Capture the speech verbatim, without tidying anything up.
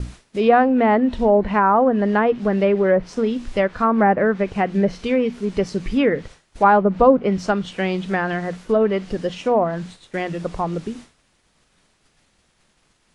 The young men told how, in the night when they were asleep, their comrade Ervic had mysteriously disappeared, while the boat in some strange manner had floated to the shore and stranded upon the beach.